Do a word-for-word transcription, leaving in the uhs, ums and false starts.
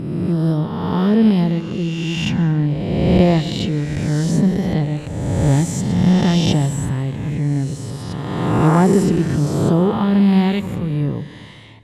you will automatically turn back to your parasympathetic rest and digest side of your nervous system. I want this to become so automatic for you